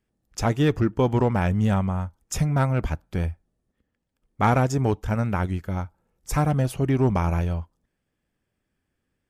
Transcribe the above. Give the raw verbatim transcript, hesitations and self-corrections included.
자기의 불법으로 말미암아 책망을 받되 말하지 못하는 나귀가 사람의 소리로 말하여